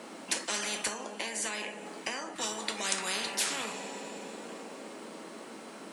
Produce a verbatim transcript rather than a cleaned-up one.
a little as I elbowed my way through.